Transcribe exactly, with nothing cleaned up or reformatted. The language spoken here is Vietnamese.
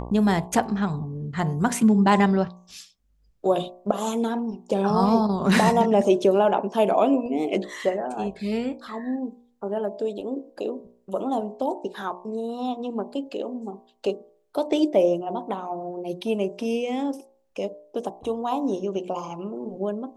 nhưng mà chậm hẳn hẳn maximum ba năm luôn. Ui, ba năm, trời ơi, Ồ, ba năm là thị trường lao động thay đổi luôn á. Trời đất ơi. thì thế. Không, thật ra là tôi vẫn kiểu vẫn làm tốt việc học nha, nhưng mà cái kiểu mà kiểu có tí tiền là bắt đầu này kia này kia á. Kiểu tôi tập trung quá nhiều vô việc làm quên mất